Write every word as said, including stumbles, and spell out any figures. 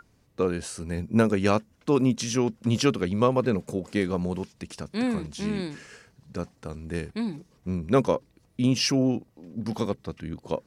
たですね。なんかやっと日常日常とか今までの光景が戻ってきたって感じだったんで、うんうんうん、なんか印象深かったというか、